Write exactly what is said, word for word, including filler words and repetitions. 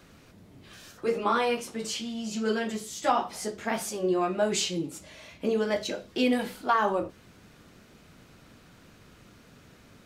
With my expertise, you will learn to stop suppressing your emotions, and you will let your inner flower